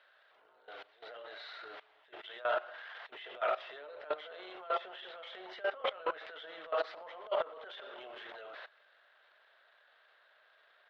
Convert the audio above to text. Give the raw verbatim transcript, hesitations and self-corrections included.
związany z tym, że ja tym się martwię, ale także i martwią się zawsze inicjatorzy, ale myślę, że i władze samorządowe, bo też jakby nie udźwignęły